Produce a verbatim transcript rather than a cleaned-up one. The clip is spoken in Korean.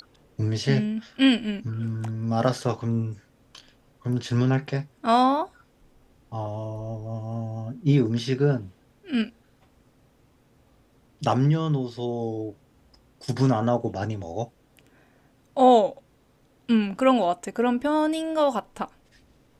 음식? 음, 응, 응. 음, 알았어. 그럼, 그럼 질문할게. 어? 어, 이 음식은 응. 남녀노소 구분 안 하고 많이 먹어? 어, 음, 그런 것 같아. 그런 편인 것 같아.